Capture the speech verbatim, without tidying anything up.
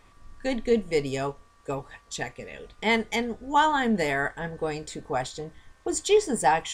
Good, good video. Go check it out. And, and while I'm there, I'm going to question, was Jesus actually